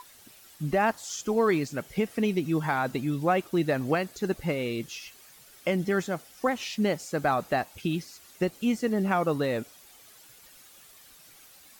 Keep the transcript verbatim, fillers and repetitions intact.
that story is an epiphany that you had that you likely then went to the page, and there's a freshness about that piece that isn't in How to Live.